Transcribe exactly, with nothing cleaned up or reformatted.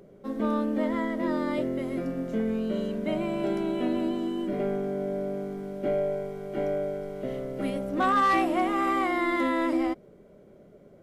Long that I've been dreaming, with my head